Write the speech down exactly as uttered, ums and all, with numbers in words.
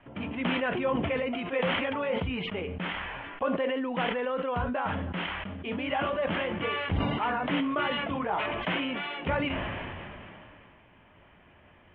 Discriminación, que la indiferencia no existe. Ponte en el lugar del otro, anda, y míralo de frente, a la misma altura, sin calidad.